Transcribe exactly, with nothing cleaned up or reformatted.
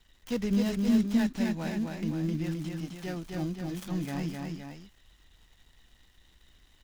Academia Clinica Taïwan et l'Université Jiao Tong de Shanghai.